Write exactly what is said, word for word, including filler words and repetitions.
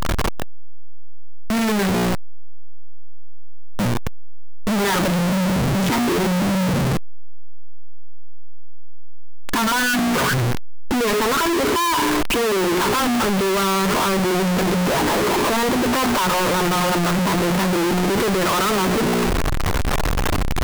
kedua soal diri juga jangan kita taruh lambang-lambang sambil-sambil itu biar orang nanti